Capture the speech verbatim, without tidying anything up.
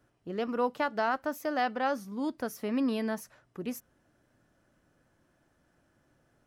e lembrou que a data celebra as lutas femininas por